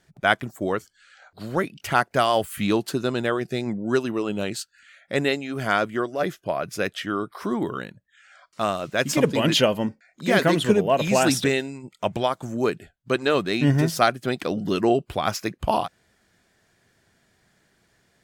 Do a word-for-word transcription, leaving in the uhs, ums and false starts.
back and forth. Great tactile feel to them and everything. Really, really nice. And then you have your life pods that your crew are in. Uh, that's you get a bunch that, of them. Yeah, it comes they could with have a lot of easily plastic. Been a block of wood, but no, they mm-hmm. decided to make a little plastic pod.